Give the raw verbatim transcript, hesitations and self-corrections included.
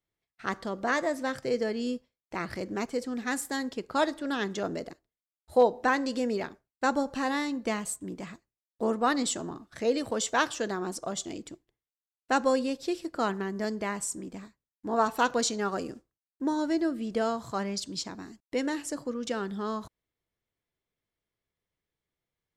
حتی بعد از وقت اداری در خدمتتون هستن که کارتون رو انجام بدن. خب من دیگه میرم. و با پرنگ دست میدهد. قربان شما، خیلی خوشوقت شدم از آشناییتون. و با یکی که کارمندان دست میدهد. موفق باشین آقایون. معاون و ویدا خارج میشوند. به محض خروج آنها